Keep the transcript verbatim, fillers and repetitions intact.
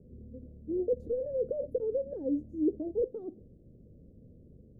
我穿那么快找的奶昔好不好？